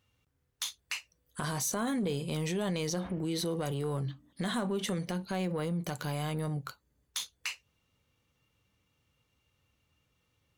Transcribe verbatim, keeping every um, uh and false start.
Aha Sande enjura neeza kugwa izooba ryona nahabwekyo mutakayebwayo mutakayanywa muka.